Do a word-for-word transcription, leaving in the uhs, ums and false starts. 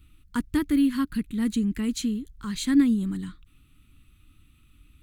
आत्ता तरी हा खटला जिंकायची आशा नाहीये मला.